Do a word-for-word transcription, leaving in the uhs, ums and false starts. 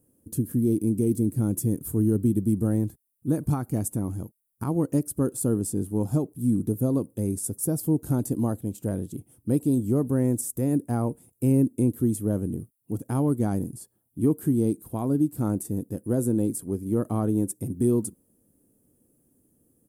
to create engaging content for your B two B brand? Let Podcast Town help. Our expert services will help you develop a successful content marketing strategy, making your brand stand out and increase revenue. With our guidance, you'll create quality content that resonates with your audience and builds